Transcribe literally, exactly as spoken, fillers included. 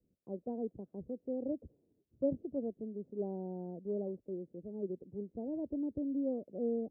hautagaitza jasotze horrek zer suposatzen duzula duela uste duzu? Esan nahi dut, bultzada bat ematen dio e,